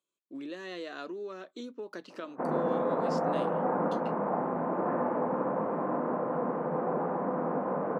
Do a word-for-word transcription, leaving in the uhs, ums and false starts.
Wilaya ya Arua ipo katika mkoa wa West Nile.